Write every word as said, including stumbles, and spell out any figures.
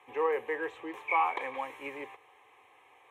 Enjoy a bigger sweet spot and want easy